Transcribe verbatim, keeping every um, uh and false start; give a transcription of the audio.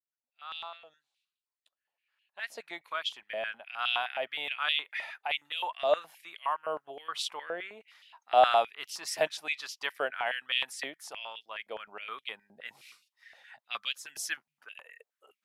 Um, that's a good question, man. Uh, I mean, I I know of the Armor War story. Uh, it's essentially just different Iron Man suits all like going rogue and, and uh, but some sim-